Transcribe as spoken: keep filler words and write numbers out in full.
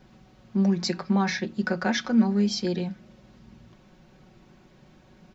мультик маша и какашка новые серии